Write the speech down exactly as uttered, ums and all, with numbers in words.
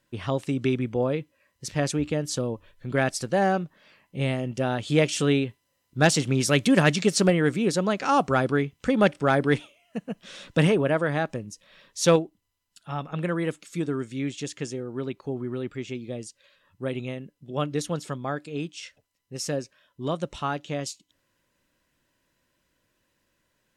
a healthy baby boy this past weekend. So congrats to them. And uh, he actually messaged me. He's like, dude, how'd you get so many reviews? I'm like, oh, bribery, pretty much bribery. But hey, whatever happens. So um, I'm going to read a few of the reviews just because they were really cool. We really appreciate you guys writing in. One, this one's from Mark H. This says, love the podcast.